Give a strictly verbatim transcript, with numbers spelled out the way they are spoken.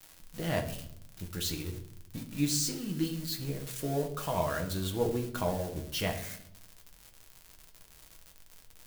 Daddy, he proceeded, you see these here four cards is what we call the jack.